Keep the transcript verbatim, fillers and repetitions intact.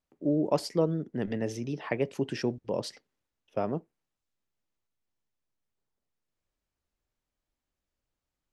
واصلا منزلين حاجات فوتوشوب اصلا، فاهمه؟